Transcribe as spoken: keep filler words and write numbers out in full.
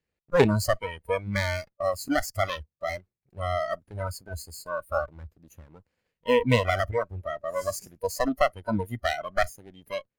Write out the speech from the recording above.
Voi non sapete, ma uh, sulla scaletta, uh, abbiamo seguito lo stesso format, diciamo, e Mela, la prima puntata, aveva scritto salutate come vi pare, basta che dite